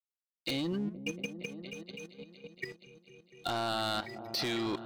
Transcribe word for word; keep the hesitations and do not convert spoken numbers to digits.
in uh, to